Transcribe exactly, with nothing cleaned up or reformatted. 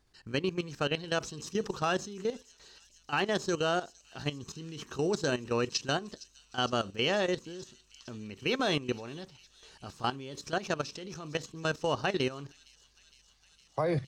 Wenn ich mich nicht verrechnet habe, sind es vier Pokalsiege. Einer sogar ein ziemlich großer in Deutschland. Aber wer es ist, mit wem er ihn gewonnen hat, erfahren wir jetzt gleich. Aber stell dich am besten mal vor. Hi Leon. Hi.